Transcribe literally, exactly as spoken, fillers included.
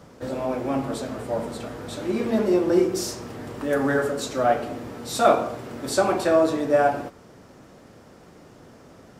and only one percent were forefoot strikers. So even in the elites, they're rear foot striking. So if someone tells you that